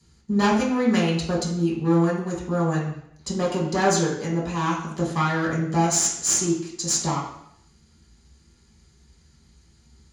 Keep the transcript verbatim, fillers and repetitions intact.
Nothing remained but to meet ruin with ruin, to make a desert in the path of the fire and thus seek to stop.